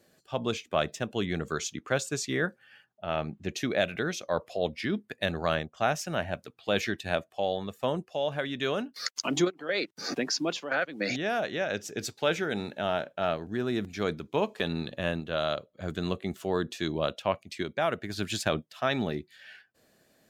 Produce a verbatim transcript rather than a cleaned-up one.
published by Temple University Press this year. Um, the two editors are Paul Jupe and Ryan Klassen. I have the pleasure to have Paul on the phone. Paul, how are you doing? I'm doing great. Thanks so much for having me. Yeah, yeah, it's it's a pleasure, and uh, uh, really enjoyed the book, and and uh, have been looking forward to uh, talking to you about it because of just how timely